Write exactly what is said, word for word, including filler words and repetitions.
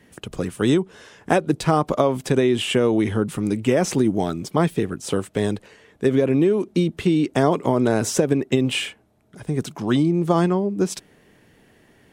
to play for you. At the top of today's show, we heard from the Ghastly Ones, my favorite surf band. They've got a new E P out on a seven inch, I think it's green vinyl this time.